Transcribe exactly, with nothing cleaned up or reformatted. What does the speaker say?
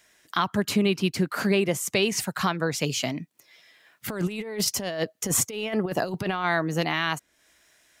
opportunity to create a space for conversation, for leaders to, to stand with open arms and ask,